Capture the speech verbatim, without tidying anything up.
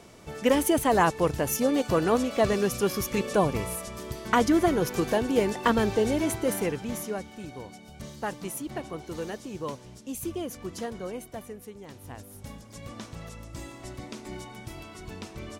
gracias a la aportación económica de nuestros suscriptores. Ayúdanos tú también a mantener este servicio activo. Participa con tu donativo y sigue escuchando estas enseñanzas.